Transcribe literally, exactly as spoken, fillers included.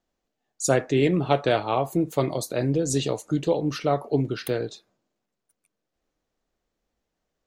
Seitdem hat der Hafen von Ostende sich auf Güterumschlag umgestellt.